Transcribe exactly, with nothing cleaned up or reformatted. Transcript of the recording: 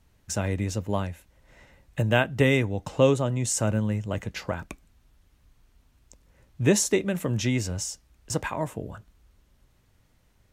anxieties of life, and that day will close on you suddenly like a trap. This statement from Jesus is a powerful one.